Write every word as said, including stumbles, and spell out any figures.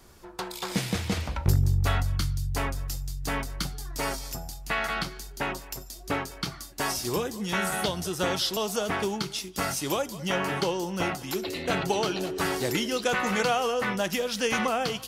Сегодня солнце зашло за тучи, сегодня волны бьют так больно. Я видел, как умирала надежда и Майки,